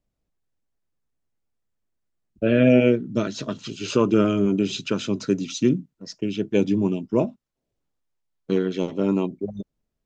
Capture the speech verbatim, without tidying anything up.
Euh, bah, je sors d'un- d'une situation très difficile parce que j'ai perdu mon emploi. Euh, j'avais un emploi.